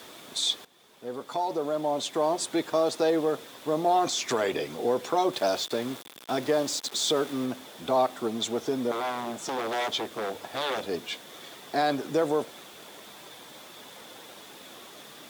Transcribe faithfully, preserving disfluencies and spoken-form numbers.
They were called the Remonstrants because they were remonstrating or protesting against certain doctrines within their own theological heritage. And there were